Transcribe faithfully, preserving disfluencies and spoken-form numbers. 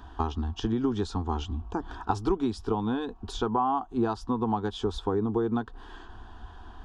ważne, czyli ludzie są ważni. Tak. A z drugiej strony trzeba jasno domagać się o swoje, no bo jednak